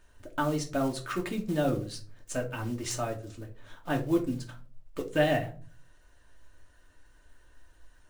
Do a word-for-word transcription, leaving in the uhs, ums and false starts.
Alice Bell's crooked nose, said Anne decidedly. I wouldn't, but there.